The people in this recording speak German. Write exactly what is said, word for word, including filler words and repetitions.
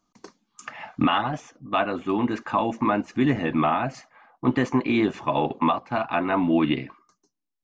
Maaß war der Sohn des Kaufmanns Wilhelm Maaß und dessen Ehefrau Martha Anna Moje.